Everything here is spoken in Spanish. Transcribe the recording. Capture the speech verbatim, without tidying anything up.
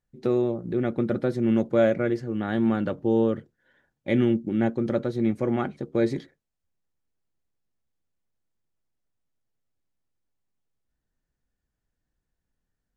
to- de una contratación uno puede realizar una demanda por en un- una contratación informal, se puede decir.